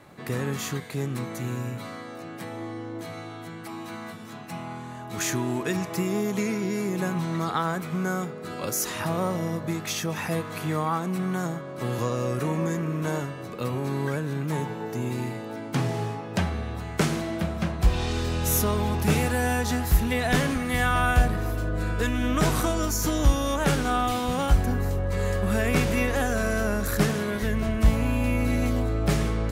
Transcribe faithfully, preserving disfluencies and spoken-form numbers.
Quero شو كنتي وشو قلتيلي لما قعدنا واصحابك شو حكيوا عنا وغاروا منا بأول مدي. صوتي راجف لأني عارف إنه خلصوا هالعواطف وهيدي آخر غنية.